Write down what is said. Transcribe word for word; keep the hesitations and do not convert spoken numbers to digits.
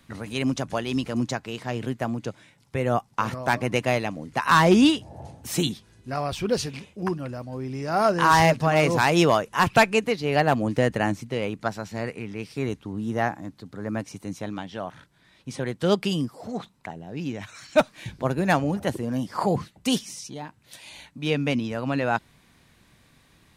requiere mucha polémica, mucha queja, irrita mucho, pero hasta pero, que te cae la multa. Ahí sí. La basura es el uno, la movilidad... Ah, por eso, dos. Ahí voy. Hasta que te llega la multa de tránsito y ahí pasa a ser el eje de tu vida, tu problema existencial mayor. Y sobre todo, qué injusta la vida. Porque una multa es una injusticia. Bienvenido, ¿cómo le va?